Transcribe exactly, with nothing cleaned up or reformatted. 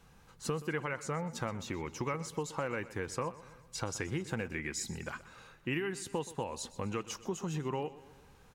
선수들의 활약상 잠시 후 주간 스포츠 하이라이트에서 자세히 전해드리겠습니다. 일요일 스포츠 스포츠 먼저 축구 소식으로